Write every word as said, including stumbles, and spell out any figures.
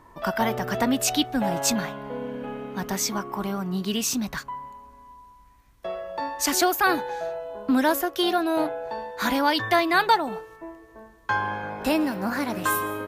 書かれた片道切符がいちまい。私はこれを握りしめた。車掌さん、紫色のあれは一体何だろう。天の野原です。